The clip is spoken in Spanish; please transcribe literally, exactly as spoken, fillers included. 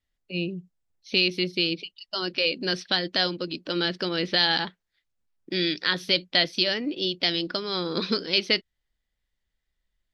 Sí, sí, sí, sí, sí, como que nos falta un poquito más como esa mm, aceptación y también como ese